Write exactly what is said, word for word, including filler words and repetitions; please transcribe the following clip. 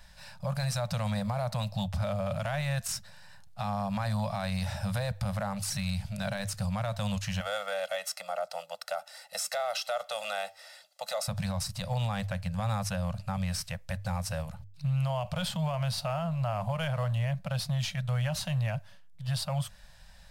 Organizátorom je Marathon klub Rajec a majú aj web v rámci Rajeckého maratónu, čiže w w w bodka rajecký maratón bodka es ká. Štartovné, pokiaľ sa prihlásite online, tak je dvanásť eur, na mieste pätnásť eur. No a presúvame sa na Horehronie, presnejšie do Jasenia, kde sa us-